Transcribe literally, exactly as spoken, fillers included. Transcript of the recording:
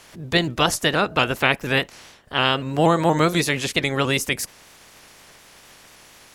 been busted up by the fact that um, more and more movies are just getting released ex-